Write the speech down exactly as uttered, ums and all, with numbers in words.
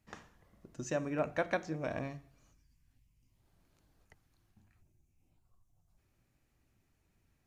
Tôi xem mấy cái đoạn cắt cắt trên mạng.